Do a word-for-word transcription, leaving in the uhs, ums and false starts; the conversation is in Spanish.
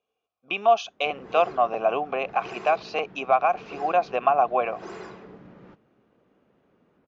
Vimos en torno de la lumbre agitarse y vagar figuras de mal agüero.